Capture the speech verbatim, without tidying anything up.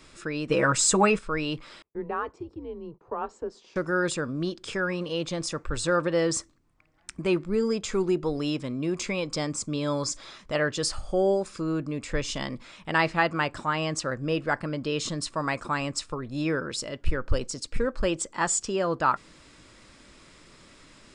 free. They are soy free. You're not taking any processed sugars or meat curing agents or preservatives. They really, truly believe in nutrient-dense meals that are just whole food nutrition. And I've had my clients, or I've made recommendations for my clients for years at Pure Plates. It's pure plates S T L dot com.